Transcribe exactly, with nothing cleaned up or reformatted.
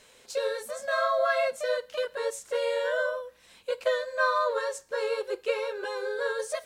Choose, there's no way to keep it still. You can always play the game and lose if